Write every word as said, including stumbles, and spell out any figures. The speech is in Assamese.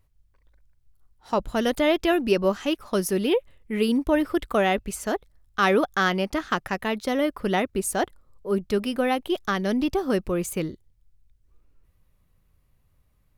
সফলতাৰে তেওঁৰ ব্যৱসায়িক সঁজুলিৰ ঋণ পৰিশোধ কৰাৰ পিছত আৰু আন এটা শাখা কাৰ্যালয় খোলাৰ পিছত উদ্যোগীগৰাকী আনন্দিত হৈ পৰিছিল।